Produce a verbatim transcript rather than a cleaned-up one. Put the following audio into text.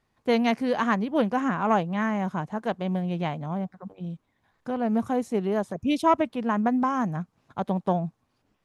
แต่ยังไงคืออาหารญี่ปุ่นก็หาอร่อยง่ายอะค่ะถ้าเกิดไปเมืองใหญ่ๆเนาะยังไงก็มีก็เลยไม่ค่อยซีเรียสแต่พี่ชอบไปกินร้านบ้านๆนะเอาตรง